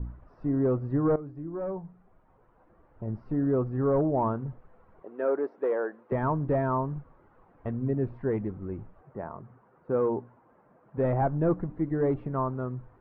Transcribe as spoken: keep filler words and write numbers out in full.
serial zero zero and serial zero one, and notice they are down, down, administratively down. So they have no configuration on them.